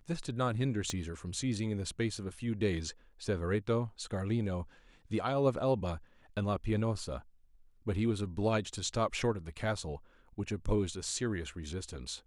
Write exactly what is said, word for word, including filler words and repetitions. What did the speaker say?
This did not hinder Caesar from seizing in the space of a few days Severeto, Scarlino, the Isle of Elba, and La Pianosa, but he was obliged to stop short of the castle, which opposed a serious resistance.